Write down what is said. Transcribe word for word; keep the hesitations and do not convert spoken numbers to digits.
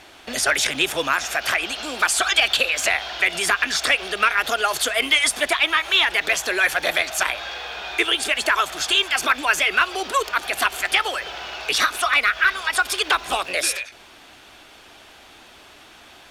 Soll ich René Fromage verteidigen? Was soll der Käse? Wenn dieser anstrengende Marathonlauf zu Ende ist, wird er einmal mehr der beste Läufer der Welt sein. Übrigens werde ich darauf bestehen, dass Mademoiselle Mambo Blut abgezapft wird. Jawohl. Ich habe so eine Ahnung, als ob sie gedoppt worden ist.